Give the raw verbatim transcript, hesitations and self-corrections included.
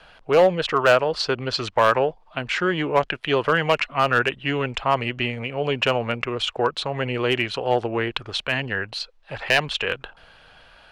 "Well, Mister Rattle," said Missus Bartle, "I'm sure you ought to feel very much honored at you and Tommy being the only gentlemen to escort so many ladies all the way to the Spaniards at Hampstead."